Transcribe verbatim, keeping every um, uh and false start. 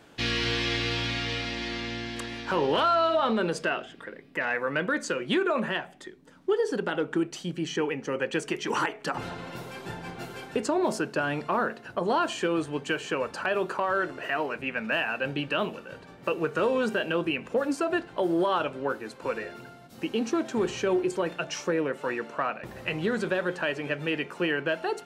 Hello, I'm the Nostalgia Critic. Guy remembered, so you don't have to. What is it about a good T V show intro that just gets you hyped up? It's almost a dying art. A lot of shows will just show a title card, hell if even that, and be done with it. But with those that know the importance of it, a lot of work is put in. The intro to a show is like a trailer for your product, and years of advertising have made it clear that that's